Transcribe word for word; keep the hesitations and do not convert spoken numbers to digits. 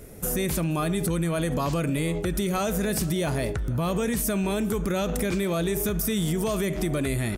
से सम्मानित होने वाले बाबर ने इतिहास रच दिया है। बाबर इस सम्मान को प्राप्त करने वाले सबसे युवा व्यक्ति बने हैं।